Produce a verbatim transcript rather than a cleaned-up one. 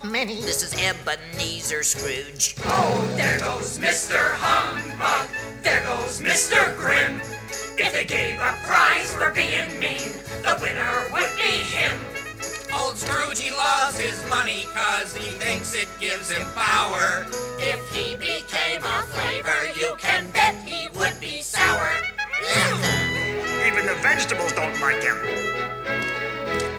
many. This is Ebenezer Scrooge. Oh, there goes Mister Humbug. There goes Mister Grimm. If they gave a prize for being mean, the winner would be him. Old Scrooge, he loves his money cause he thinks it gives him power. If he became a flavor, you can bet he would be sour. Even the vegetables don't like him.